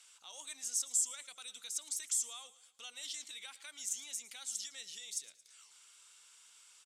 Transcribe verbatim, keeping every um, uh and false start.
A Organização Sueca para a Educação Sexual planeja entregar camisinhas em casos de emergência.